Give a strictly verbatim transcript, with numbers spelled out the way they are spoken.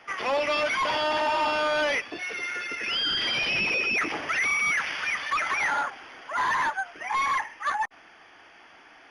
Hold on tight!